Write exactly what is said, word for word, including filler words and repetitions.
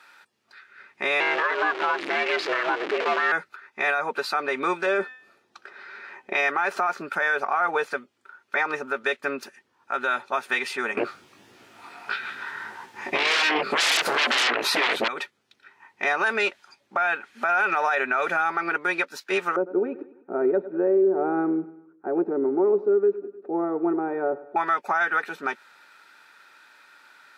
And I love Las Vegas, and I love the people there, and I hope to someday move there. And my thoughts and prayers are with the families of the victims of the Las Vegas shooting. And on a serious note, and let me, but but on a lighter note, um, I'm going to bring you up to speed for the rest of the week. Uh, yesterday, um, I went to a memorial service for one of my uh, former choir directors, my